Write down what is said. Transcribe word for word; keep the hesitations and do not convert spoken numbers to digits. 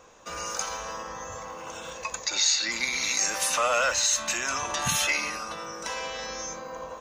to see if I still feel